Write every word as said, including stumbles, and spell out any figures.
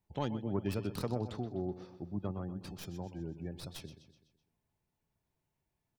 Et nous, on voit déjà de très bons retours au, au bout d'un an et demi de fonctionnement du, du M-Search.